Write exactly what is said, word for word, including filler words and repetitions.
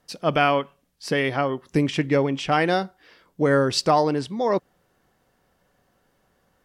about, say, how things should go in China, where Stalin is more